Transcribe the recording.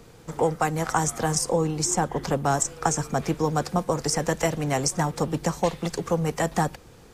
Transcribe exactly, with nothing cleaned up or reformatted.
კომპანია ყაზტრანსოილის საკუთრებაა. ყაზახმა დიპლომატმა პორტისა და ტერმინალის ნავთობით და ხორბლით უფრო მეტად დატოვა.